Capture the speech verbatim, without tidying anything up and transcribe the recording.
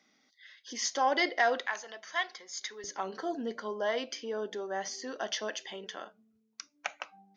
He started out as an apprentice to his uncle Nicolae Teodorescu, a church painter.